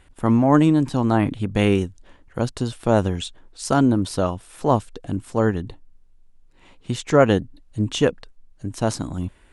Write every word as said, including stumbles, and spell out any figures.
From morning until night he bathed, dressed his feathers, sunned himself, fluffed and flirted. He strutted and chipped incessantly.